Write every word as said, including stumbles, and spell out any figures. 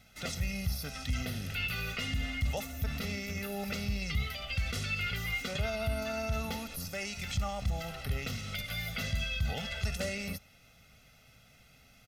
das weisse Tier, was für dich und mich für alle Zweige im Schnabel dreht und nicht weiss,